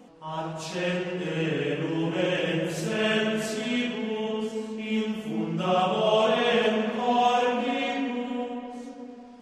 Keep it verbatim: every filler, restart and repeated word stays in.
Accenderum excelsibus in fundamore